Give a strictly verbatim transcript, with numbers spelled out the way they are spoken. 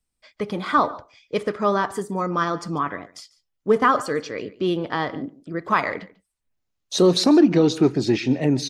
that can help if the prolapse is more mild to moderate, without surgery being uh, required. So if somebody goes to a physician and